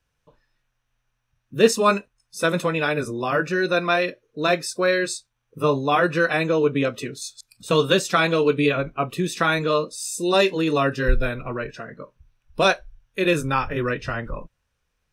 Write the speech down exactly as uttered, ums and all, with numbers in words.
This one, seven twenty-nine, is larger than my leg squares. The larger angle would be obtuse. So this triangle would be an obtuse triangle, slightly larger than a right triangle. But it is not a right triangle.